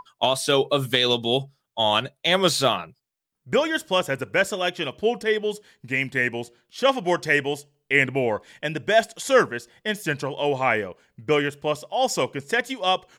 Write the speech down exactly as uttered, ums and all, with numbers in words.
also available on Amazon. Billiards Plus has the best selection of pool tables, game tables, shuffleboard tables, and more, and the best service in Central Ohio. Billiards Plus also can set you up